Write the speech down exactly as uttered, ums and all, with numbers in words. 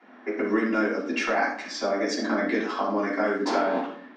a root note of the track, so I get some kind of good harmonic overtone